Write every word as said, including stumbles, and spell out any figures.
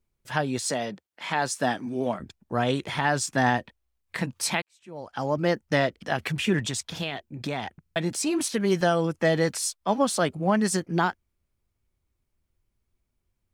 how you said, has that warmth, right? Has that contextual element that a computer just can't get. And it seems to me, though, that it's almost like one is it not